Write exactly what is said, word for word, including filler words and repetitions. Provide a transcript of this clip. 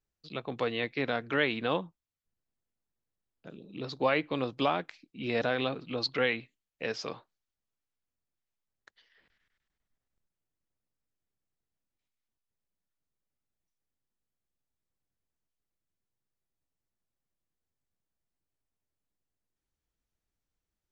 la compañía que era Grey, ¿no? Los white con los black y eran los, los Grey, eso.